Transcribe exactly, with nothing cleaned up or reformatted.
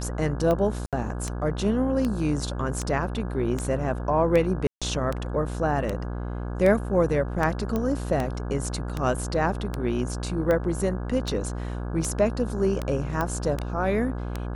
sharps and double flats are generally used on staff degrees that have already been sharped or flatted. Therefore, their practical effect is to cause staff degrees to represent pitches, respectively a half step higher